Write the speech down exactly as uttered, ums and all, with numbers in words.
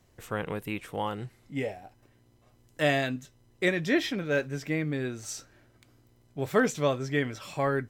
different with each one. Yeah. And in addition to that, this game is... Well, first of all, this game is hard